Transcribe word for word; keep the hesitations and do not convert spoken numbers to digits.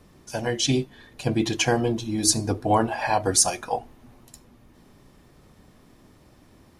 Energy can be determined using the Born-Haber cycle.